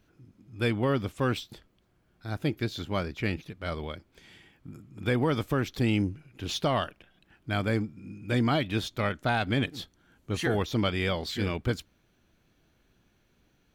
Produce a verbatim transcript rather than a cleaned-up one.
they were the first, I think this is why they changed it, by the way. They were the first team to start. Now, they they might just start five minutes before sure. somebody else, sure. you know, Pittsburgh.